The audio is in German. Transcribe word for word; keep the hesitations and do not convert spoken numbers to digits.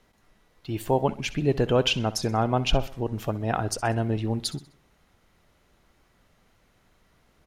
Die Vorrundenspiele der deutschen Nationalmannschaft wurden von mehr als einer Million Zuschauern